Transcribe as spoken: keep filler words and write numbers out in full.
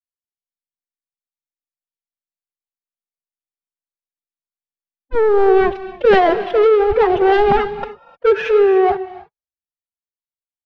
嗯，对，所以我感觉就是